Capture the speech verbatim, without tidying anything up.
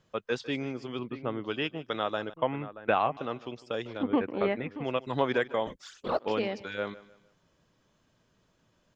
Und deswegen sind wir so ein bisschen am Überlegen, wenn er alleine kommen darf, in Anführungszeichen, dann wird er jetzt halt Ja. nächsten Monat nochmal wieder kommen. Und Okay. ähm,